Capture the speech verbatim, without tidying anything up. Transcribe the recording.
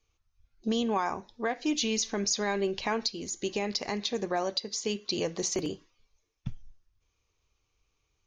Meanwhile, refugees from surrounding counties began to enter the relative safety of the city.